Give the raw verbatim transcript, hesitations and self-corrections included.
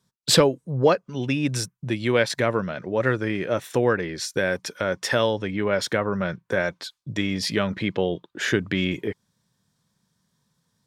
So what leads the U S government? What are the authorities that uh, tell the U S government that these young people should be